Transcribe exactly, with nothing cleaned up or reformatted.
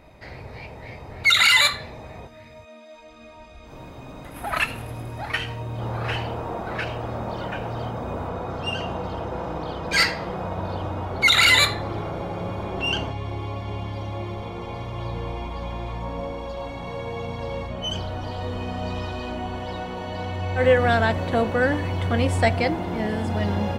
Started around October twenty-second is when